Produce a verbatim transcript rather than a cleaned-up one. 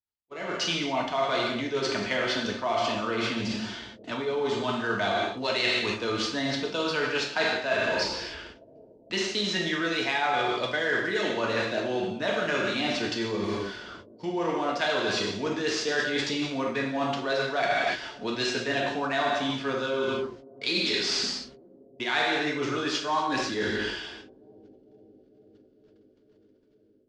whatever team you want to talk about, you can do those comparisons across generations. And we always wonder about what if with those things, but those are just hypotheticals. This season, you really have a, a very real what if that we'll never know the answer to of who would have won a title this year. Would this Syracuse team would have been one to resurrect? Would this have been a Cornell team for the ages? The Ivy League was really strong this year.